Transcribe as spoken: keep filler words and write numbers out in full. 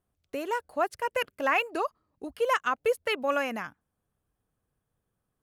ᱛᱮᱞᱟ ᱠᱷᱚᱡ ᱠᱟᱛᱮᱫ ᱠᱞᱟᱭᱮᱱᱴ ᱫᱚ ᱩᱠᱤᱞᱟᱜ ᱟᱹᱯᱤᱥ ᱛᱮᱭ ᱵᱚᱞᱚᱭᱮᱱᱟ !